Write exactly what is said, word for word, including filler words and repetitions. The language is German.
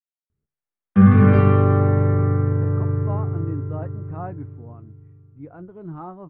Der Kopf war an den Seiten kahl geschoren, die anderen Haare